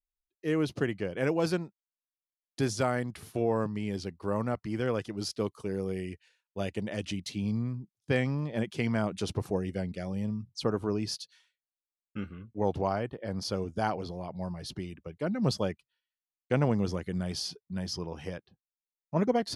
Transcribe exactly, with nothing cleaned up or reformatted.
it was pretty good. And it wasn't designed for me as a grown-up either. Like, it was still clearly like an edgy teen thing, and it came out just before Evangelion sort of released mm-hmm. worldwide, and so that was a lot more my speed. But Gundam was like Gundam Wing was like a nice nice little hit. I want to go back to